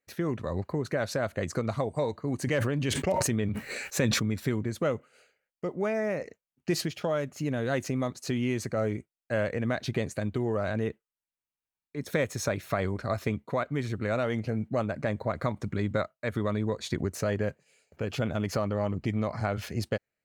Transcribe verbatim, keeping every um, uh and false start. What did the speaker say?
midfield role. Of course, Gareth Southgate's gone the whole hog altogether and just plopped him in central midfield as well. But where this was tried, you know, eighteen months, two years ago uh, in a match against Andorra, and it it's fair to say failed, I think, quite miserably. I know England won that game quite comfortably, but everyone who watched it would say that, that Trent Alexander-Arnold did not have his best